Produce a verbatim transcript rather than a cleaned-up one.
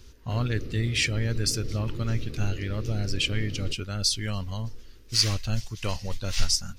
حال عده‌ای شاید استدلال کنند که تغییرات و ارزش‌های ایجاد شده از سوی آنها ذاتاً کوتاه مدت هستند.